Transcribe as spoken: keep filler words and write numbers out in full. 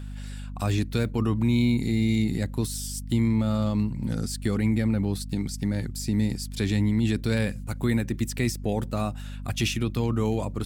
A že to je podobný i jako s tím s curingem nebo s, tím, s těmi psími spřeženími, že to je takový netypický sport a, a Češi do toho jdou a prostě